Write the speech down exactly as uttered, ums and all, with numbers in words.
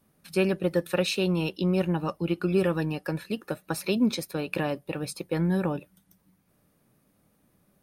В деле предотвращения и мирного урегулирования конфликтов посредничество играет первостепенную роль.